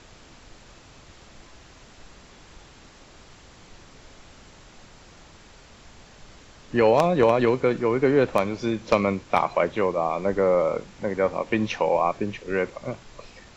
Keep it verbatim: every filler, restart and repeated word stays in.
有啊有啊，有一个有一个乐团就是专门打怀旧的啊，那个那个叫啥冰球啊，冰球乐团。